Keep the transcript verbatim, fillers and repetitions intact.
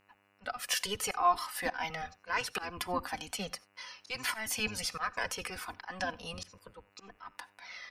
Und oft steht sie auch für eine gleichbleibend hohe Qualität. Jedenfalls heben sich Markenartikel von anderen ähnlichen Produkten ab.